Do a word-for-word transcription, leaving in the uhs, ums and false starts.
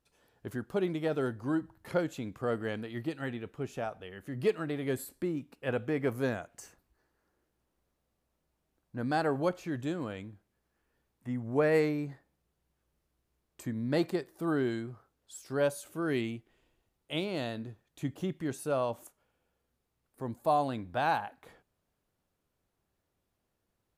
if you're putting together a group coaching program that you're getting ready to push out there, if you're getting ready to go speak at a big event, no matter what you're doing, the way to make it through stress-free and to keep yourself from falling back